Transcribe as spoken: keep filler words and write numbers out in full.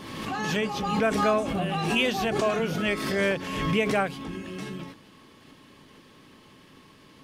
żyć i dlatego jeżdżę po różnych biegach.